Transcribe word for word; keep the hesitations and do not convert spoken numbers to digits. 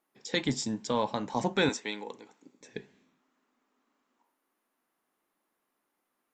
책이 진짜 한 다섯 배는 재미인 것 같아.